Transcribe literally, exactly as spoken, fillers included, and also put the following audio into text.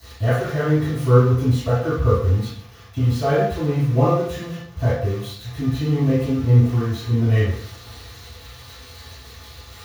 After having conferred with Inspector Perkins, he decided to leave one of the two detectives to continue making inquiries in the neighborhood.